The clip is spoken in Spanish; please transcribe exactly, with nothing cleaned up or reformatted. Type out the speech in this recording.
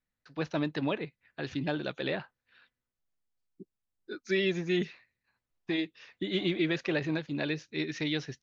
Supuestamente muere al final de la pelea. Sí, sí, sí. Sí, y, y- y ves que la escena final es, es ellos este,